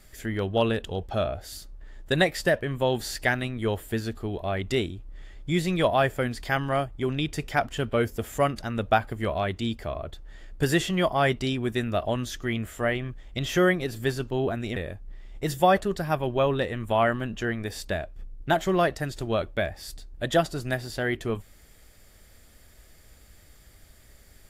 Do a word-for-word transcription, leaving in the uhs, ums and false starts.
through your wallet or purse. The next step involves scanning your physical I D. Using your iPhone's camera, you'll need to capture both the front and the back of your I D card. Position your I D within the on-screen frame, ensuring it's visible and the image. It's vital to have a well-lit environment during this step. Natural light tends to work best. Adjust as necessary to avoid